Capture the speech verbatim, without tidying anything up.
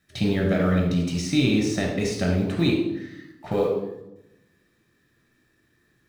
fifteen-year veteran of D T C, sent a stunning tweet. Quote,